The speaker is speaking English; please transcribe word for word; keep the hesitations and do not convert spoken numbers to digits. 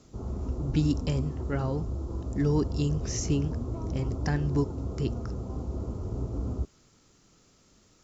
B N Rao, Low Ing Sing, and Tan Book Teck.